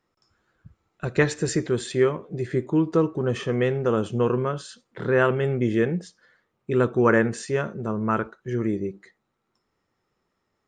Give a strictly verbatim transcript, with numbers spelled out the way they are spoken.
Aquesta situació dificulta el coneixement de les normes realment vigents i la coherència del marc jurídic.